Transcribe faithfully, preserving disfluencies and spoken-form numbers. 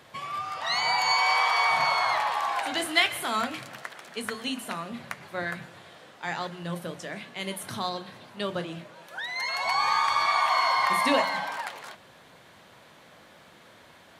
So this next song is the lead song for our album No Filter, and it's called Nobody. Let's do it.